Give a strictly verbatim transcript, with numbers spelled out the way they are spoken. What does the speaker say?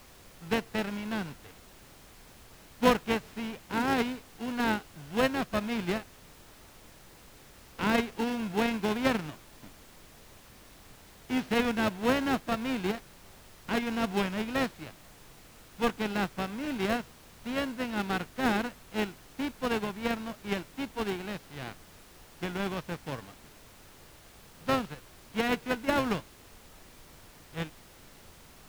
determinante. Porque si hay una buena familia, hay un buen gobierno. Y si hay una buena familia, hay una buena iglesia. Porque las familias tienden a marcar el tipo de gobierno y el tipo de iglesia que luego se forma. Entonces, ¿qué ha hecho el diablo? El,